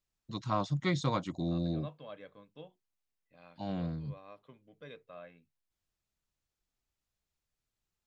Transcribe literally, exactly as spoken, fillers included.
도 다 섞여 아, 그 있어가지고. 연합 동아리야, 그건 또? 야, 그건 어, 또, 아, 그럼 못 빼겠다. 이.